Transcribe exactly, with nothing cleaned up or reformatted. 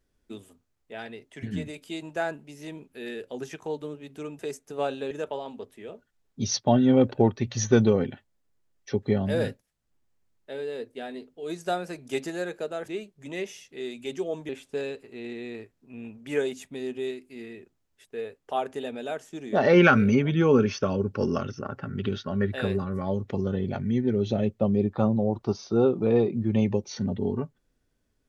uzun. Yani Türkiye'dekinden bizim e, alışık olduğumuz bir durum festivalleri de falan batıyor. İspanya ve Portekiz'de de öyle. Çok iyi anlıyorum. Evet. Evet evet yani o yüzden mesela gecelere kadar değil güneş e, gece on bir işte e, m, bira içmeleri e, işte partilemeler Ya sürüyor. E, eğlenmeyi biliyorlar işte Avrupalılar zaten biliyorsun evet Amerikalılar ve Avrupalılar eğlenmeyi bilir. Özellikle Amerika'nın ortası ve güneybatısına doğru.